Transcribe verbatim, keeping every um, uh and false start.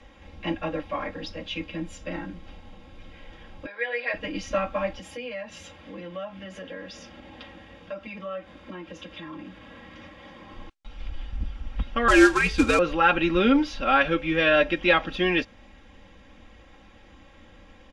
and other fibers that you can spin. We really hope that you stop by to see us. We love visitors. Hope you like Lancaster County. All right, everybody, so that was Labadee Looms. I hope you uh, get the opportunity to